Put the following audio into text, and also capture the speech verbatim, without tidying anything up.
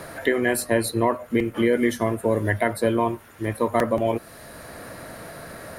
Effectiveness has not been clearly shown for metaxalone, methocarbamol.